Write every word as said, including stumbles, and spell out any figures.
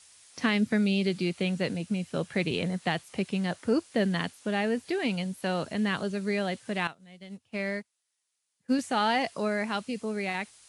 time for me to do things that make me feel pretty. And if that's picking up poop, then that's what I was doing. And so, and that was a reel I put out, and I didn't care who saw it or how people react